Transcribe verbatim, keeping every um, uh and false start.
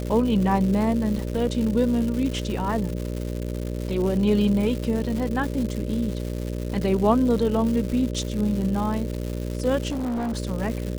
Only nine men and thirteen women reached the island. They were nearly naked and had nothing to eat, and they wandered along the beach during the night, searching amongst the wreckage.